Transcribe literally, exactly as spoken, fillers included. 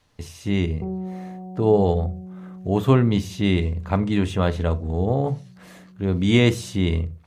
씨, 또 오솔미 씨 감기 조심하시라고. 그리고 미애 씨,